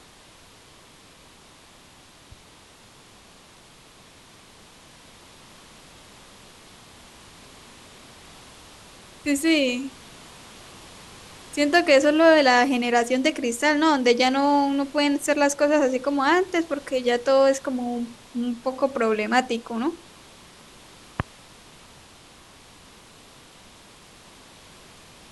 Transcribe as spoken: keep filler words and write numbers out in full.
Sí, sí. Siento que eso es lo de la generación de cristal, ¿no? Donde ya no, no pueden ser las cosas así como antes porque ya todo es como un, un poco problemático, ¿no?